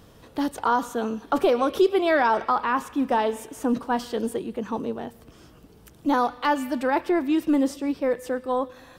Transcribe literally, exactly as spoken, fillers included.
That's awesome. Okay, well, keep an ear out. I'll ask you guys some questions that you can help me with. Now, as the director of youth ministry here at Circle,